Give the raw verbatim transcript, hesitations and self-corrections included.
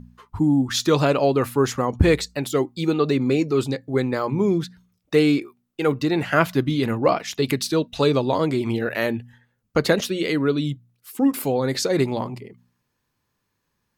who still had all their first round picks. And so even though they made those win now moves, they, you know, didn't have to be in a rush. They could still play the long game here and potentially a really fruitful and exciting long game.